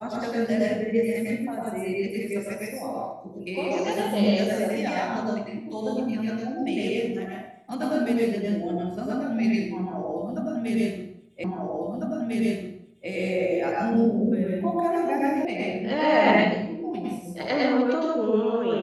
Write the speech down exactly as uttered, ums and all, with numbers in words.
acho que a Vendete deveria sempre fazer defesa pessoal, porque ela anda toda menina anda com medo, né? Anda com medo de demônios, anda com medo de uma outra, anda com medo de uma outra, anda com medo de qualquer lugar que tem. É, é muito ruim.